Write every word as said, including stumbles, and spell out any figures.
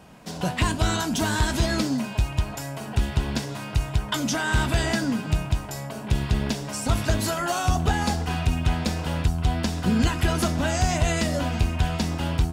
The hat while I'm driving, I'm driving. Soft lips are open, knuckles are pale.